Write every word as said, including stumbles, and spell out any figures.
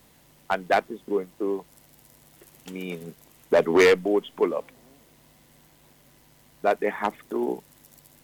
And that is going to mean that where boats pull up, that they have to